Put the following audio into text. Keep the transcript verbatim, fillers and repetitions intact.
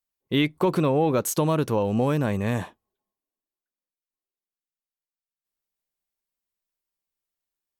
一国の王が務まるとは思えないね。